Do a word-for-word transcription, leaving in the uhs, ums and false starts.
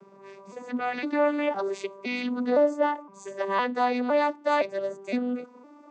Sizin örnek görmeye alışık değil bu gözler. Size her daim hayatta aydınlık değil mi?